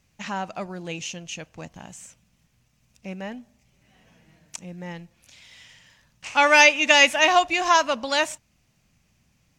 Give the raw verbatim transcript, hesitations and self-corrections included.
have a relationship with us. Amen? Amen. Amen. All right, you guys, I hope you have a blessed